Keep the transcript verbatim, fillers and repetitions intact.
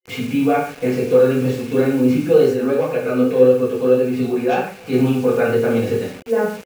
Positiva el sector de la infraestructura del municipio, desde luego acatando todos los protocolos de bioseguridad, que es muy importante también ese tema. La